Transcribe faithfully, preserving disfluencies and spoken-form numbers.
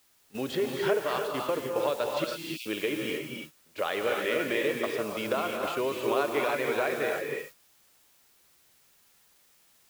مجھے گھر واپسی پر بہت اچھی سیٹ مل گئی تھی. ڈرائیور نے میرے پسندیدہ کشور کمار کے گانے بجائے تھے.